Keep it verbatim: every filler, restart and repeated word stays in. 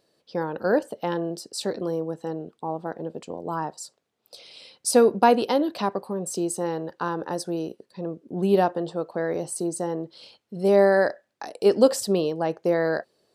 here on Earth and certainly within all of our individual lives. So by the end of Capricorn season, um, as we kind of lead up into Aquarius season, there it looks to me like there